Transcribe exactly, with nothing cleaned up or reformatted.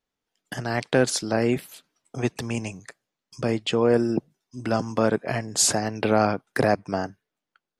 An Actor's Life with Meaning by Joel Blumberg and Sandra Grabman.